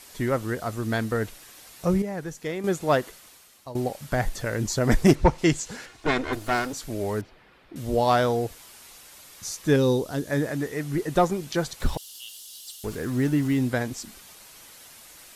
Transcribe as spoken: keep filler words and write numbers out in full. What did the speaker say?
too. I've, re I've remembered, oh yeah, this game is like a lot better in so many ways than Advance Wars, while still, and, and, and it, it doesn't just copy, it really reinvents